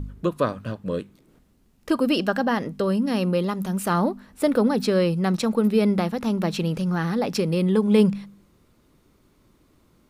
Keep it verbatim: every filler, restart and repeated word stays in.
bước vào năm học mới. Thưa quý vị và các bạn, tối ngày mười lăm tháng sáu, sân khấu ngoài trời nằm trong khuôn viên Đài Phát thanh và Truyền hình Thanh Hóa lại trở nên lung linh